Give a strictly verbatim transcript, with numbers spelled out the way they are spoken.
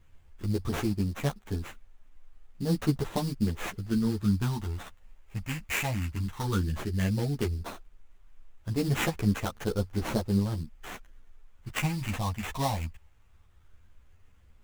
in the preceding chapters, noted the fondness of the northern builders for deep shade and hollowness in their mouldings, and in the second chapter of The Seven Lamps, the changes are described.